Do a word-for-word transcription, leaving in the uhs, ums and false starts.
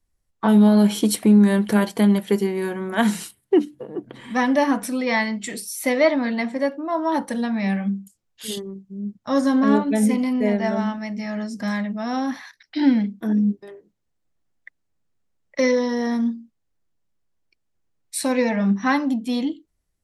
Ay vallahi hiç bilmiyorum. Tarihten nefret ediyorum ben. Ben de hatırlı yani Cu- severim öyle nefret etmem ama hatırlamıyorum. Hmm. O Evet zaman ben hiç seninle sevmem. devam ediyoruz galiba. Aynen. Ee, soruyorum. Hangi dil